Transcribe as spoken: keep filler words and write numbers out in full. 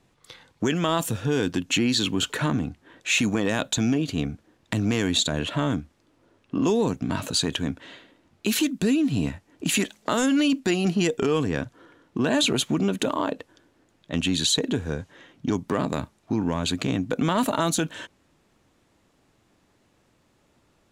When Martha heard that Jesus was coming, she went out to meet him, and Mary stayed at home. "Lord," Martha said to him, "if you'd been here, if you'd only been here earlier, Lazarus wouldn't have died." And Jesus said to her, "Your brother will rise again." But Martha answered,